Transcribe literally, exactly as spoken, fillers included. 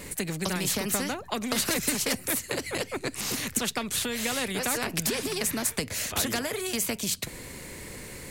Tak w Gdańsku, od prawda? Od miesięcy. Coś tam przy galerii, tak? Gdzie nie jest na styk? Przy galerii jest jakiś